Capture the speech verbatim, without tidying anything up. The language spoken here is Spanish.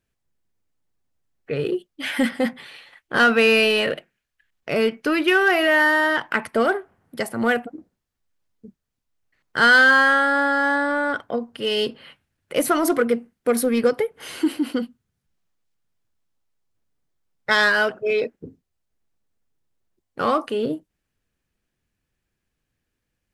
Ok. A ver, el tuyo era actor, ya está muerto. Ah, ok. ¿Es famoso porque por su bigote? Ah, ok. Ok.